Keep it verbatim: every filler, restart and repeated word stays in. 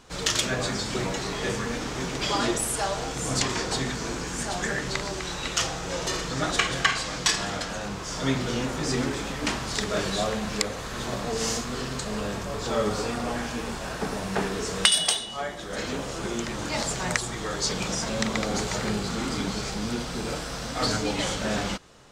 That's completely different. Live cells. That's a completely different experience. And that's what it's like. I mean, but physically, so yes, has to be very simple.